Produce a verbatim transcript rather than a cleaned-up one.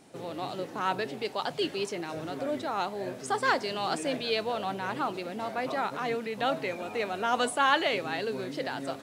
ဘောနော်အဲ့လိုဘာပဲဖြစ်ဖြစ်ကွာအတိပေးချင်တာပေါ့နော်သူတို့ကြောက်ဟိုစစချင်းတော့အဆင်ပြေရပေါ့နော်နားထောင်ပြီးပဲနောက်ပိုင်းကျအာယုန်တွေတောက်တယ်ပေါ့သိရမလားလာမစားလဲပါအဲ့လိုမျိုးဖြစ်တာဆို